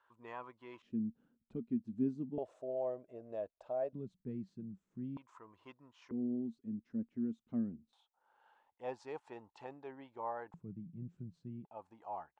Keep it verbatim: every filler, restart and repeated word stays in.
navigation took its visible form in that tideless basin freed from hidden shoals and treacherous currents, as if in tender regard for the infancy of the art.